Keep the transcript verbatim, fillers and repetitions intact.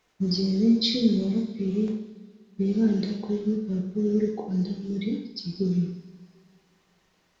Mu gihe benshi mu baraperi bibanda kuri Hip Hop y'urukundo muri iki gihe